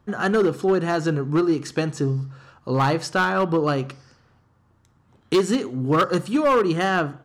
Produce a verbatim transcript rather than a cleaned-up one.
I know that Floyd has a really expensive lifestyle, but like, is it worth? If you already have